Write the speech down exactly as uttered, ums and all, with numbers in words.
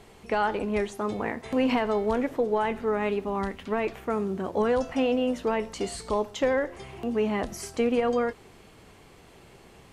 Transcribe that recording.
God in here somewhere. We have a wonderful wide variety of art, right from the oil paintings right to sculpture. We have studio work.